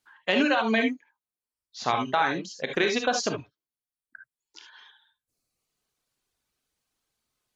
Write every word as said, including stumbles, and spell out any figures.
Environment, sometimes a crazy customer.